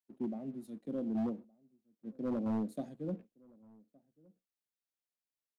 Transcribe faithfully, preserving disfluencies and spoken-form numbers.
يبقى عنده ذاكرة للغة، ذاكرة لغوية، صح كده؟